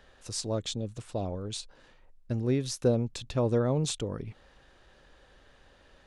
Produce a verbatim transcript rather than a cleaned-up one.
the selection of the flowers, and leaves them to tell their own story.